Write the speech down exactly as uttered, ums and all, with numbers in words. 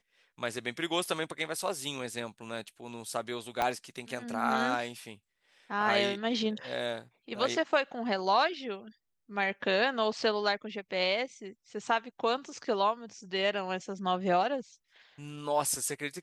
Mas é bem perigoso também pra quem vai sozinho, um exemplo, né? Tipo, não saber os lugares que tem que Uhum. entrar, enfim. Ah, eu Aí, imagino. é, E aí, você foi com relógio marcando ou celular com G P S? Você sabe quantos quilômetros deram essas nove horas? nossa, você acredita